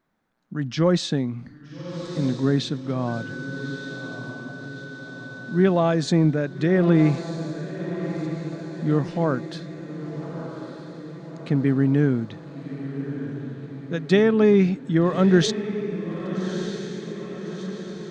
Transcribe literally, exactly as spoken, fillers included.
rejoicing in the grace of God, realizing that daily your heart can be renewed, that daily your understanding